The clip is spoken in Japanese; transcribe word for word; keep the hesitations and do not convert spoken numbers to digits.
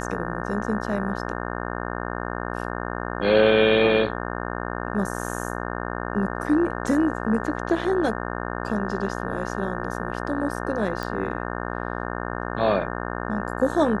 ですけども、全然ちゃいました。へえー。まあ、もう国全めちゃくちゃ変な感じでしたね、アイスランド。その人も少ないし、はなんかご飯